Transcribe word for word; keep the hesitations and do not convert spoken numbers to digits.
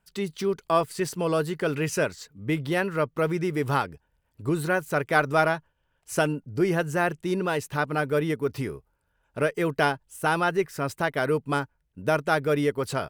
Institute of seismological research, विज्ञान र प्रविधि विभाग, गुजरात सरकारद्वारा सन् दुई हजार तिनमा स्थापना गरिएको थियो र एउटा सामाजिक संस्थाका रूपमा दर्ता गरिएको छ।